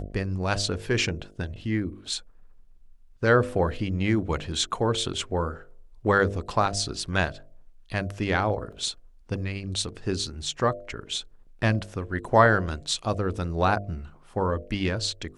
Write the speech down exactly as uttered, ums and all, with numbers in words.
been less efficient than Hugh's. Therefore he knew what his courses were, where the classes met, and the hours, the names of his instructors, and the requirements other than Latin for a B S degree.